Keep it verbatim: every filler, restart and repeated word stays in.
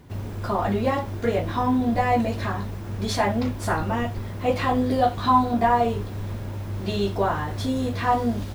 ขออนุญาตเปลี่ยนห้องได้ไหมคะดิฉันสามารถให้ท่านเลือกห้องได้ดีกว่าที่ท่าน